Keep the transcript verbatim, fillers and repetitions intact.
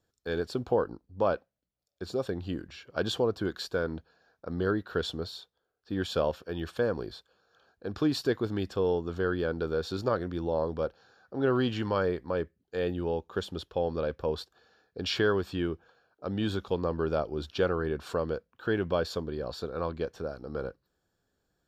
and it's important, but it's nothing huge. I just wanted to extend a Merry Christmas to yourself and your families. And please stick with me till the very end of this. It's not going to be long, but I'm going to read you my, my annual Christmas poem that I post and share with you a musical number that was generated from it, created by somebody else, and, and I'll get to that in a minute.